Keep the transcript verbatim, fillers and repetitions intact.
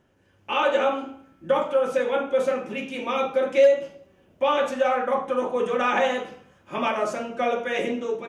आज हम डॉक्टर से वन परसेंट फ्री की मांग करके पांच हजार डॉक्टरों को जोड़ा है। हमारा संकल्प है हिंदू